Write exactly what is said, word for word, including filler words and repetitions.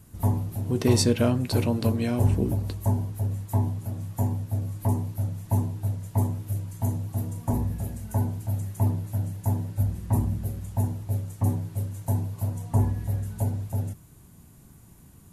hoe deze ruimte rondom jou voelt.